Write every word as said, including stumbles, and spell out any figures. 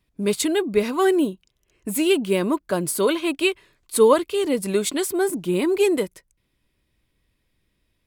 مےٚ چھنہٕ بہوانٕے ز یہ گیمنگ کنسول ہیکہ ژور کے ریزولیوشنس منٛز گیم گنٛدتھ۔